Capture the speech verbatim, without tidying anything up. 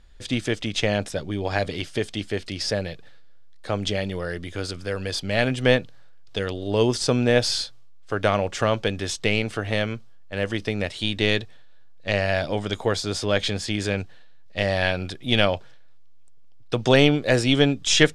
fifty fifty chance that we will have a fifty fifty Senate come January because of their mismanagement, their loathsomeness for Donald Trump and disdain for him and everything that he did uh, over the course of this election season. And, you know, the blame has even shifted